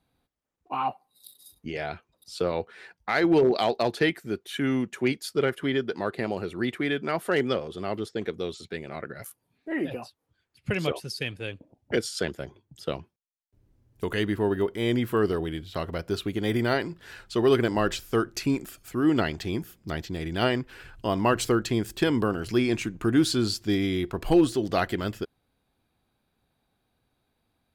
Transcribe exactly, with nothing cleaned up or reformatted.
Wow. Yeah. So I will, I'll, I'll take the two tweets that I've tweeted that Mark Hamill has retweeted, and I'll frame those, and I'll just think of those as being an autograph. There you yeah, go. It's, it's pretty much so, the same thing. It's the same thing. So, okay, before we go any further, we need to talk about This Week in eighty-nine. So we're looking at March thirteenth through nineteenth, nineteen eighty-nine. On March thirteenth, Tim Berners-Lee produces the proposal document that